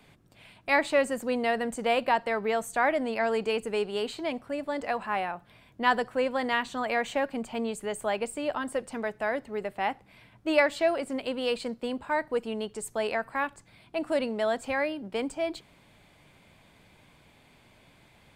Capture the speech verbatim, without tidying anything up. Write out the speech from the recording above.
Air shows as we know them today got their real start in the early days of aviation in Cleveland, Ohio. Now the Cleveland National Air Show continues this legacy on September third through the fifth. The Air Show is an aviation theme park with unique display aircraft, including military, vintage,